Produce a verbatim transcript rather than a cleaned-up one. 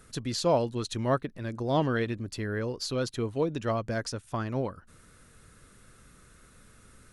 to be solved was to market an agglomerated material so as to avoid the drawbacks of fine ore.